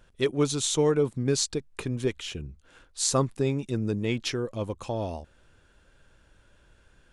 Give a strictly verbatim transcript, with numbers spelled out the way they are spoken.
It was a sort of mystic conviction, something in the nature of a call.